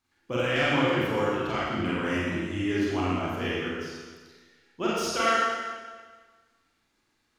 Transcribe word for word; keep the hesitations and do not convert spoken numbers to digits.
But I am looking forward to talking to Randy. He is one of my favorites. Let's start